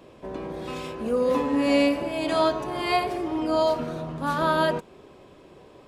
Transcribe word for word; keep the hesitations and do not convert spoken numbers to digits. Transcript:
Yo me lo tengo para